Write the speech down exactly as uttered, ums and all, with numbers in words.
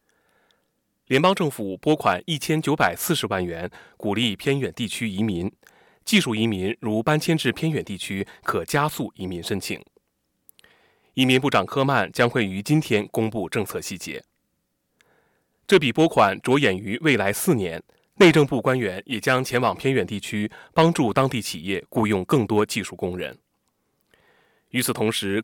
联邦政府拨款一千九百四十万元，鼓励偏远地区移民。技术移民如搬迁至偏远地区，可加速移民申请。移民部长科曼将会于今天公布政策细节。这笔拨款着眼于未来四年，内政部官员也将前往偏远地区，帮助当地企业雇用更多技术工人。与此同时，